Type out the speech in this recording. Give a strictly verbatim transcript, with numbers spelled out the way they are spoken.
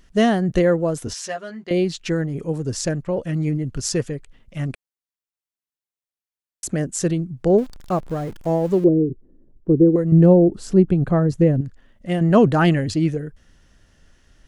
Then there was the seven days' journey over the Central and Union Pacific, and this meant sitting bolt upright all the way, for there were no sleeping cars then, and no diners either.